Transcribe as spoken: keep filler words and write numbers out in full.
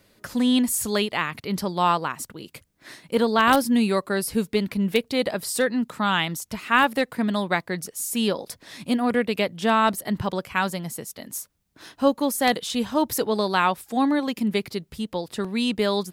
Clean Slate Act into law last week. It allows New Yorkers who've been convicted of certain crimes to have their criminal records sealed in order to get jobs and public housing assistance. Hochul said she hopes it will allow formerly convicted people to rebuild